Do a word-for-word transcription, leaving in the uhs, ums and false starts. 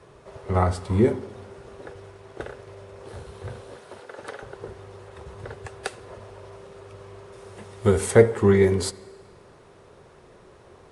last year. The factory in